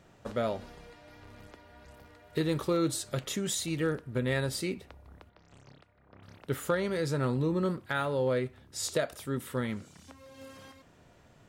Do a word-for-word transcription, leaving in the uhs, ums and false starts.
bell. It includes a two-seater banana seat. The frame is an aluminum alloy step-through frame.